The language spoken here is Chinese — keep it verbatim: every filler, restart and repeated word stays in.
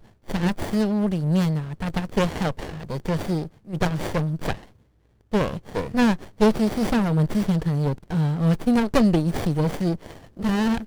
杂吃屋里面啊，大家最害怕的就是遇到凶宅。对，那尤其是像我们之前可能有呃，我听到更离奇的是，他